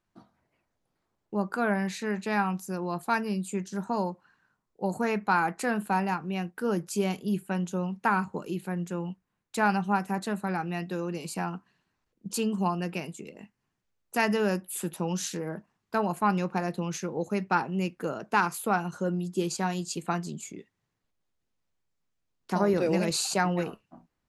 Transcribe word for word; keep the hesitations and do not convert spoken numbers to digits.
我个人是这样子，我放进去之后，我会把正反两面各煎一分钟，大火一分钟，这样的话，它正反两面都有点像金黄的感觉。在这个此同时，当我放牛排的同时，我会把那个大蒜和迷迭香一起放进去，它会哦，对，我有那个也是这样。香味。